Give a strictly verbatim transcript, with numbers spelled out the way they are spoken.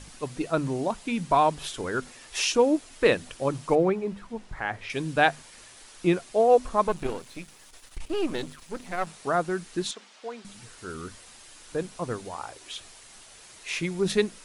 of the unlucky Bob Sawyer so bent on going into a passion that, in all probability, payment would have rather disappointed her than otherwise. She was in